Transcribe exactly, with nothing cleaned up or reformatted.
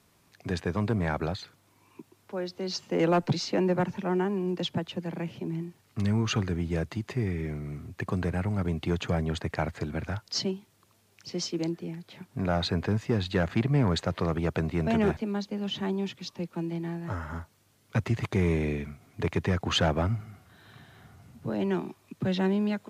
¿Desde dónde me hablas? Pues desde la prisión de Barcelona, en un despacho de régimen. Neus Soldevilla, a ti te, te condenaron a veintiocho años de cárcel, ¿verdad? Sí, sí, sí, veintiocho. ¿La sentencia es ya firme o está todavía pendiente? Bueno, de... hace más de dos años que estoy condenada. Ajá. ¿A ti de qué, de qué te acusaban? Bueno, pues a mí me,